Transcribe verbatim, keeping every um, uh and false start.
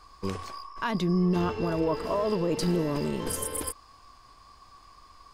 I do not want to walk all the way to New Orleans.